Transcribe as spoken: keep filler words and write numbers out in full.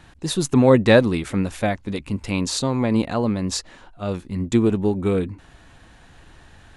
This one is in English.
This was the more deadly from the fact that it contained so many elements of indubitable good.